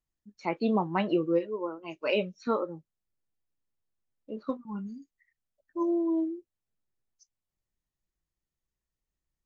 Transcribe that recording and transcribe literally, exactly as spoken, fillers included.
Trái tim mỏng manh yếu đuối của này của em sợ rồi. Em không muốn. Không muốn.